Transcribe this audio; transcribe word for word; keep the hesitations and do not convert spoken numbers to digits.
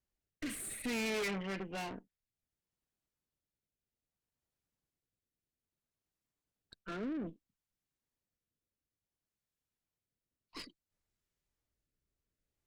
Sí, es verdad. Ah,